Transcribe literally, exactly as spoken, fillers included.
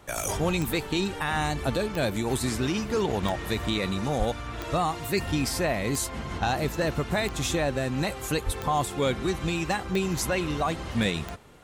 Morning, Vicky, and I don't know if yours is legal or not, Vicky, anymore, but Vicky says uh, if they're prepared to share their Netflix password with me, that means they like me.